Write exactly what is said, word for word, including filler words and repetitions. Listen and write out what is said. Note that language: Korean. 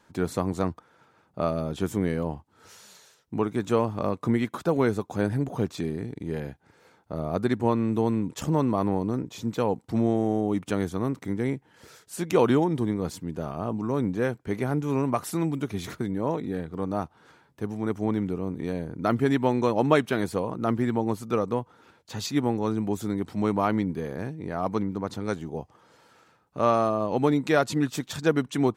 드려서 항상 아, 죄송해요. 뭐 이렇게 저 아, 금액이 크다고 해서 과연 행복할지. 예. 아, 아들이 번 돈 천 원, 만 원은 진짜 부모 입장에서는 굉장히 쓰기 어려운 돈인 것 같습니다. 물론 이제 백에 한두는 막 쓰는 분도 계시거든요. 예. 그러나 대부분의 부모님들은 예, 남편이 번 건 엄마 입장에서 남편이 번 건 쓰더라도 자식이 번 거는 못 쓰는 게 부모의 마음인데 예, 아버님도 마찬가지고 아, 어머님께 아침 일찍 찾아뵙지 못